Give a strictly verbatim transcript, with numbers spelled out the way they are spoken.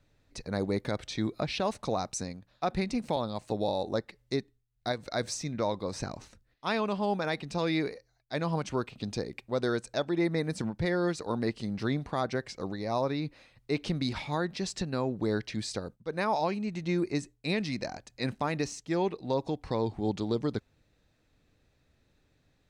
and I wake up to a shelf collapsing, a painting falling off the wall. Like it, I've I've seen it all go south. I own a home, and I can tell you, I know how much work it can take. Whether it's everyday maintenance and repairs or making dream projects a reality, it can be hard just to know where to start. But now all you need to do is Angie that and find a skilled local pro who will deliver the